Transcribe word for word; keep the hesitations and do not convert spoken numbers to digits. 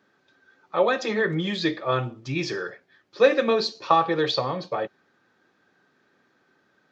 I want to hear music on Deezer. Play the most popular songs by